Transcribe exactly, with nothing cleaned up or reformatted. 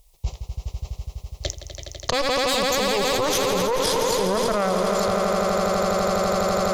Какие тебе кошки больше всего нравятся?